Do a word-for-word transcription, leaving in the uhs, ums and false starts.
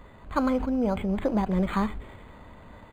ทำไมคุณเหมียวถึงรู้สึกแบบนั้นคะ